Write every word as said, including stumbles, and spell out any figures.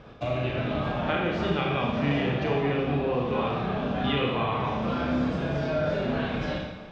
台北市南港区研究院木二段一二八号。